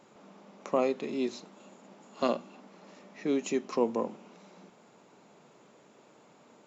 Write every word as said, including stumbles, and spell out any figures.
Pride is a huge problem.